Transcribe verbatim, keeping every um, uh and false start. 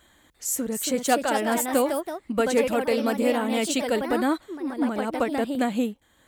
सुरक्षेच्या कारणास्तव बजेट हॉटेलमध्ये राहण्याची कल्पना मला पटत नाही.